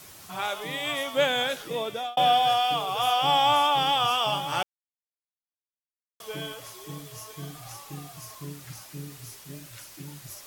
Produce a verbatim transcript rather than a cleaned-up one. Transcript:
حبیب خدا